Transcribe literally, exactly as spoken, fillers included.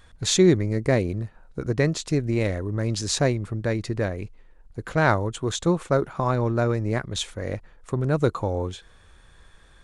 Assuming, again, that the density of the air remains the same from day to day, the clouds will still float high or low in the atmosphere from another cause.